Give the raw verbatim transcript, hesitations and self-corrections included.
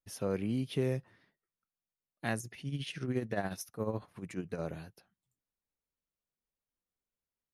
انحصاری که از پیش روی دستگاه وجود دارد